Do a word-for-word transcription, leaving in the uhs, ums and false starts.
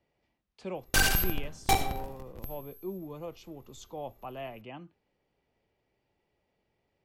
Trots det så har vi oerhört svårt att skapa lägen.